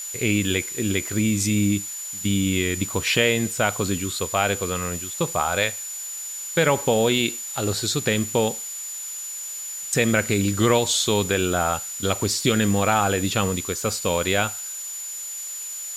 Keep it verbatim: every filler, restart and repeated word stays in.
e le, le crisi di, di coscienza, cosa è giusto fare, cosa non è giusto fare, però poi allo stesso tempo sembra che il grosso della, della questione morale, diciamo, di questa storia